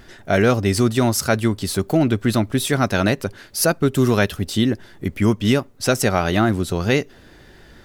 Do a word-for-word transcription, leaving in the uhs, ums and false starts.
À l'heure des audiences radio qui se comptent de plus en plus sur internet, ça peut toujours être utile, et puis au pire, ça sert à rien et vous aurez